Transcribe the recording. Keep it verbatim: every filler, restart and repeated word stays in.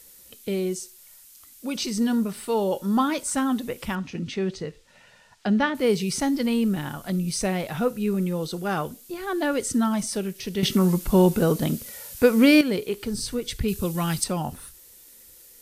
is, which is number four, might sound a bit counterintuitive. And that is, you send an email and you say, I hope you and yours are well. Yeah, I know it's nice sort of traditional rapport building, but really it can switch people right off.